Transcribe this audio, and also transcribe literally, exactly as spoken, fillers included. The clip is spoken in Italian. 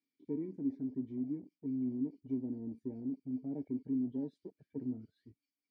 Esperienza di Sant'Egidio: ognuno, giovane o anziano, impara che il primo gesto è fermarsi.